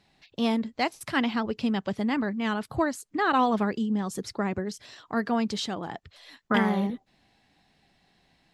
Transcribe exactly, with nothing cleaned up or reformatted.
And that's kind of how we came up with a number. Now, of course, not all of our email subscribers are going to show up. Right. Um,